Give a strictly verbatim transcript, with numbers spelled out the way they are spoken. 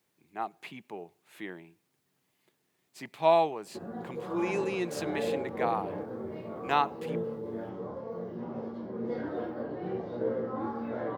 not people-fearing. See, Paul was completely in submission to God, not people.